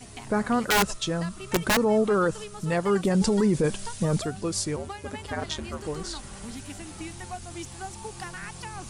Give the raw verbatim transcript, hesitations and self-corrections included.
Back on Earth, Jim. The good old Earth. Never again to leave it, answered Lucille, with a catch in her voice. Oye, ¿qué sentiste cuando viste las cucarachas?